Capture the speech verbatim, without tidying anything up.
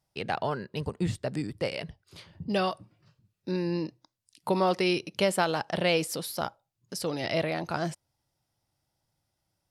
on niin kuin ystävyyteen? No, mm, kun me oltiin kesällä reissussa sun ja Erian kanssa,